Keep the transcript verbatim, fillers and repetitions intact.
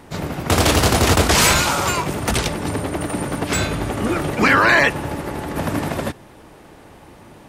We're in!